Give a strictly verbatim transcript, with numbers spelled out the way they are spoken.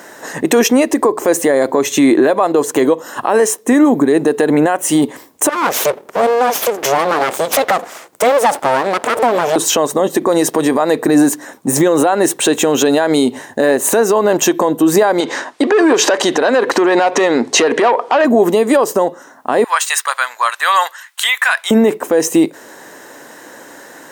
I to już nie tylko kwestia jakości Lewandowskiego, ale stylu gry, determinacji. Coś, płynności w grze Malafijczyków. Tym zespołem naprawdę może wstrząsnąć, tylko niespodziewany kryzys związany z przeciążeniami e, sezonem czy kontuzjami. I był już taki trener, który na tym cierpiał, ale głównie wiosną. A i właśnie z Pepem Guardiolą kilka innych kwestii.